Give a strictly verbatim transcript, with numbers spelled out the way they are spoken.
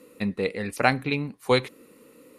El Franklin fue